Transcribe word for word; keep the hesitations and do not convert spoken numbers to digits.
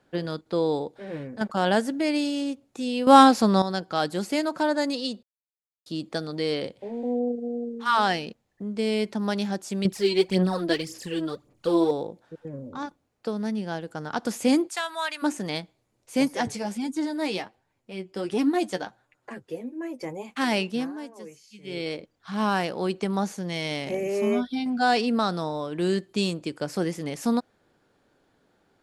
るのと、うん。なんかラズベリーティーは、そのなんか女性の体にいいって聞いたので、おー。はい。で、たまに蜂蜜入れて飲んだりするのと、うん。あと何があるかな。あと煎茶もありますね。あ、煎茶、あ、せん、違う、煎茶じゃないや。えっと、玄米茶だ。あ、玄米茶ね。はい、玄米茶好ああ、美味しい。きで、はい、置いてますへね。そのえ。辺が今のルーティーンっていうか、そうですね。その